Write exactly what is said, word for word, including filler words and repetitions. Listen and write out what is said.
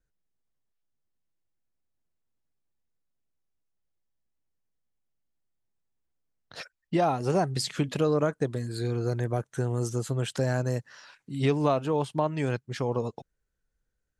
Ya zaten biz kültürel olarak da benziyoruz hani baktığımızda sonuçta yani yıllarca Osmanlı yönetmiş orada